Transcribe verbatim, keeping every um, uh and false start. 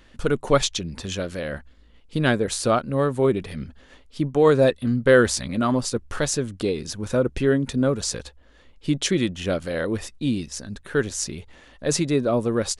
put a question to Javert. He neither sought nor avoided him. He bore that embarrassing and almost oppressive gaze without appearing to notice it. He treated Javert with ease and courtesy, as he did all the rest